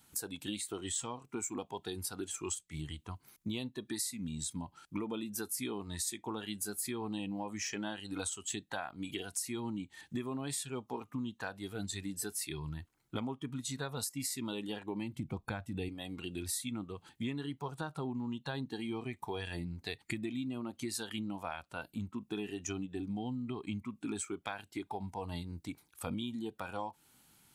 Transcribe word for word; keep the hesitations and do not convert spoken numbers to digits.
di Cristo risorto e sulla potenza del suo spirito. Niente pessimismo, globalizzazione, secolarizzazione e nuovi scenari della società, migrazioni, devono essere opportunità di evangelizzazione. La molteplicità vastissima degli argomenti toccati dai membri del Sinodo viene riportata a un'unità interiore coerente che delinea una Chiesa rinnovata in tutte le regioni del mondo, in tutte le sue parti e componenti, famiglie, parrocchie,